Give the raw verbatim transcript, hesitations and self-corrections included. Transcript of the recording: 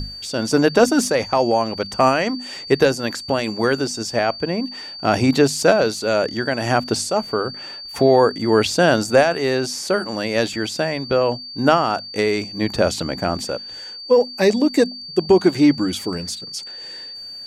And it doesn't say how long of a time. It doesn't explain where this is happening. Uh, he just says uh, you're going to have to suffer for your sins. That is certainly, as you're saying, Bill, not a New Testament concept. Well, I look at the book of Hebrews, for instance.